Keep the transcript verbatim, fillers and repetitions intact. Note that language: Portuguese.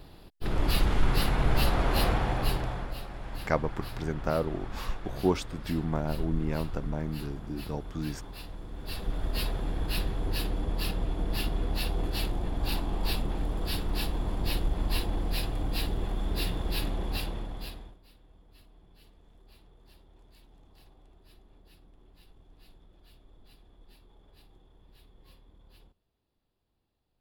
acaba por representar o, o rosto de uma união também de, de, de oposição.